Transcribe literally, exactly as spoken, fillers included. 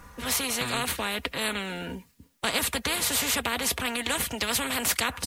Præcis, ikke? Mm. Off-white. Øhm, og efter det, så synes jeg bare, det sprang i luften. Det var som, han skabte